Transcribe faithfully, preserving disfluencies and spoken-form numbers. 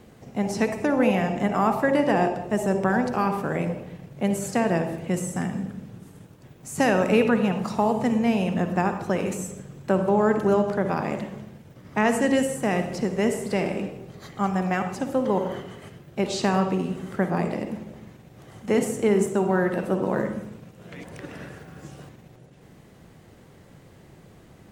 and took the ram and offered it up as a burnt offering instead of his son. So Abraham called the name of that place, "The Lord will provide." As it is said to this day, "On the mount of the Lord it shall be provided." This is the word of the Lord.